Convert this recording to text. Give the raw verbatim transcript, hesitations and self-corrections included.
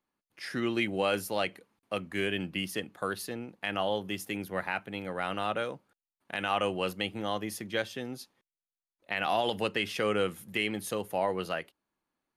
truly was like a good and decent person, and all of these things were happening around Otto, and Otto was making all these suggestions, and all of what they showed of Damon so far was like,